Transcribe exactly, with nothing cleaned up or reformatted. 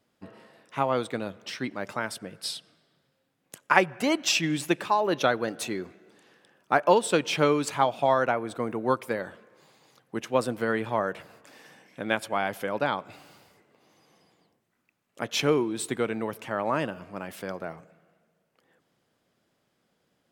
how I was going to treat my classmates. I did choose the college I went to. I also chose how hard I was going to work there, which wasn't very hard, and that's why I failed out. I chose to go to North Carolina when I failed out.